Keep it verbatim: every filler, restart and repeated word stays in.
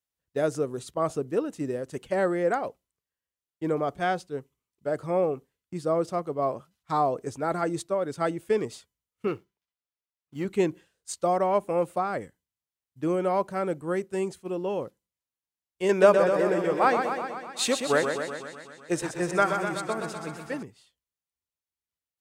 there's a responsibility there to carry it out. You know, my pastor back home, he used to always talk about how it's not how you start, it's how you finish. Hmm. You can start off on fire, doing all kind of great things for the Lord. End up at the end of your life, shipwreck. It's, it's not how you start, it's how you finish.